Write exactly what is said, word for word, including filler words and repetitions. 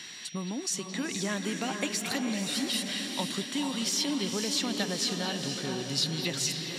Ce moment, c'est qu'il y a un débat extrêmement vif entre théoriciens des relations internationales, donc euh, des universités.